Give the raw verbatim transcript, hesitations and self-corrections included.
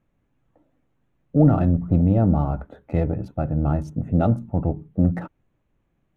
Ohne einen Primärmarkt gäbe es bei den meisten Finanzprodukten